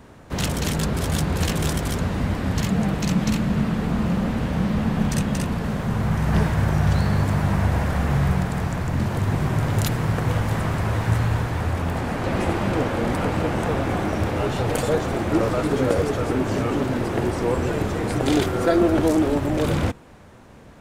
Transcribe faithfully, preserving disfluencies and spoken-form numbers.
Це не